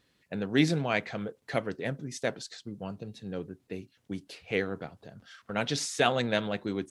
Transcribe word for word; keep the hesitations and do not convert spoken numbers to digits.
And the reason why I come covered the empathy step is because we want them to know that they we care about them. We're not just selling them like we would